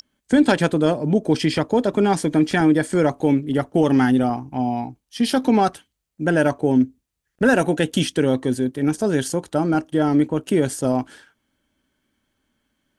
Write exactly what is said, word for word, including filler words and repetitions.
fönt hagyhatod a, a bukó sisakot, akkor én azt szoktam csinálni, ugye fölrakom így a kormányra a sisakomat, belerakom, belerakok egy kis törölközőt. Én azt azért szoktam, mert ugye amikor kijössz a